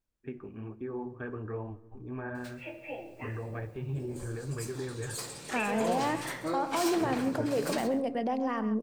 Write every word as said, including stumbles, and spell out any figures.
Thì cũng mặc dù hơi bận rộn nhưng mà bận rộn vậy thì lương mới đều đều được. À, thế á. Ờ, ờ, nhưng mà công việc của bạn bên Nhật là đang làm